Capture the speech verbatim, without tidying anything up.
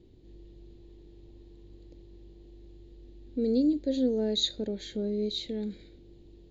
мне не пожелаешь хорошего вечера